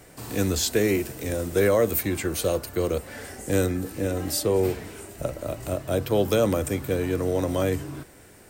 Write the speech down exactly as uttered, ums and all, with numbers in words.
in the state, and they are the future of South Dakota. And and so uh, I, I told them, I think, uh, you know, one of my